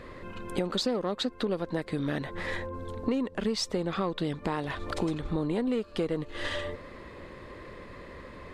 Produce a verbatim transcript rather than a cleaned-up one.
jonka seuraukset tulevat näkymään niin risteinä hautojen päällä kuin monien liikkeiden